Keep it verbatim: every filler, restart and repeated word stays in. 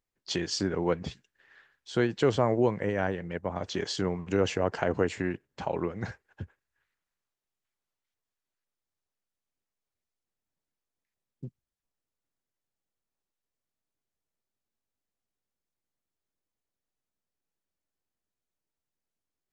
解释的问题，所以就算问 A I 也没办法解释，我们就需要开会去讨论。